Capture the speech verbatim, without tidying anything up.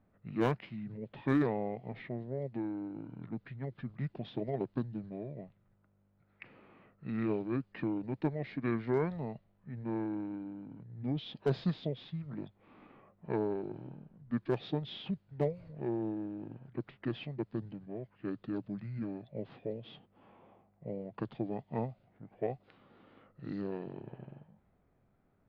il y a un qui montrait un, un changement de l'opinion publique concernant la peine de mort. Et avec, euh, notamment chez les jeunes, une, une hausse assez sensible euh, des personnes soutenant euh, l'application de la peine de mort qui a été abolie euh, en France en quatre-vingt-un, je crois. Et euh,